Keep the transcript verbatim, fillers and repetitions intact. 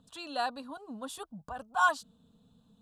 Factory لیبہِ ہُند مُشُک برداشت۔